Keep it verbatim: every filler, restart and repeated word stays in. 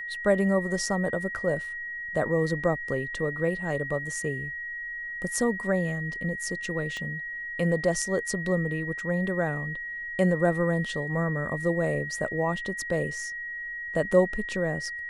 spreading over the summit of a cliff that rose abruptly to a great height above the sea, but so grand in its situation, in the desolate sublimity which reigned around, in the reverential murmur of the waves that washed its base, that though picturesque,